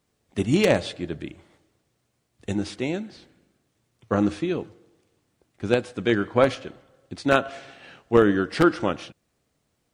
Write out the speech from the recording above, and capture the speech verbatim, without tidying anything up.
did he ask you to be? In the stands or on the field? Because that's the bigger question. It's not where your church wants you.